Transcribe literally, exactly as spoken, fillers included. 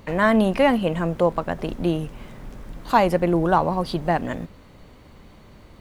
หน้านี้ก็ยังเห็นทำตัวปกติดีใครจะไปรู้หรอว่าเขาคิดแบบนั้น